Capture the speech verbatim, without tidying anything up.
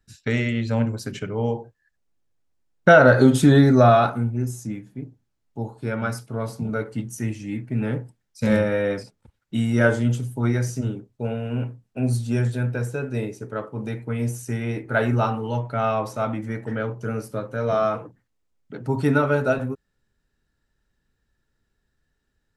fez, de onde você tirou? Cara, eu tirei lá em Recife, porque é mais próximo daqui de Sergipe, né? Sim, É, e a gente foi assim, com uns dias de antecedência para poder conhecer, para ir lá no local, sabe, ver como é o trânsito até lá. Porque, na verdade,